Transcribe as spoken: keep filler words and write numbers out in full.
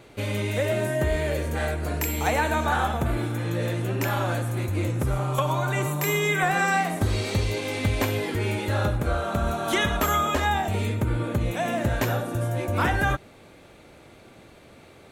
Hey, I am a man. Holy Spirit, Spirit of God, keep pruning, keep pruning. Hey. I love.